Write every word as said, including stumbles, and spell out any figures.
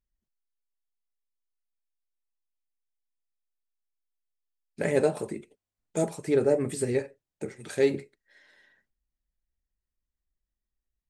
لا هي دهب خطير. دهب خطيرة، دهب مفيش زيها، انت مش متخيل.